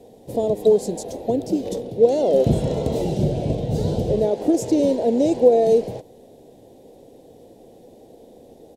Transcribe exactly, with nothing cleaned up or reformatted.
Final Four since twenty twelve. And now Christine Anigwe